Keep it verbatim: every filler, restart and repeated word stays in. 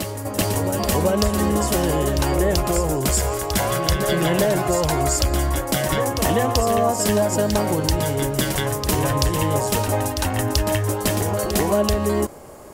Obalenzwe lenkosi lenkosi lenkosi yasemangolini yangizwa obalele